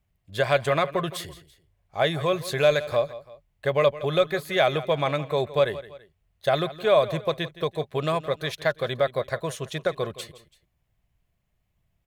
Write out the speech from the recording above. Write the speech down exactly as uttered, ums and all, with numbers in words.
ଯାହା ଜଣାପଡ଼ୁଛି, ଆଇହୋଲ୍ ଶିଳାଲେଖ କେବଳ ପୁଲକେଶୀ ଆଲୁପମାନଙ୍କ ଉପରେ ଚାଲୁକ୍ୟ ଅଧିପତିତ୍ୱକୁ ପୁନଃପ୍ରତିଷ୍ଠା କରିବା କଥାକୁ ସୂଚିତ କରୁଛି ।